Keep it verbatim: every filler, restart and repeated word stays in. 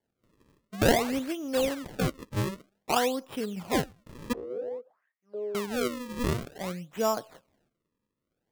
By using names Ow Chin Hock and George